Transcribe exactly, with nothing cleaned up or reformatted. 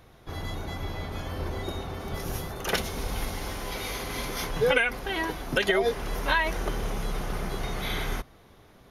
Thank you. Bye.